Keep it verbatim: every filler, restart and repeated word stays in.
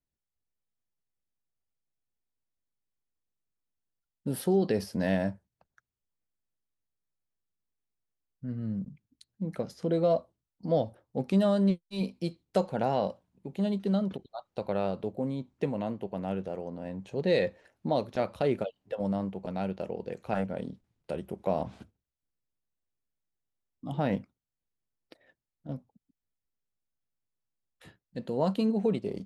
そうですね。うん。なんかそれが、もう沖縄に行ったから、沖縄に行ってなんとかなったから、どこに行ってもなんとかなるだろうの延長で、まあじゃあ海外行ってもなんとかなるだろうで、海外行ったりとか、はい。あえっと、ワーキングホリデー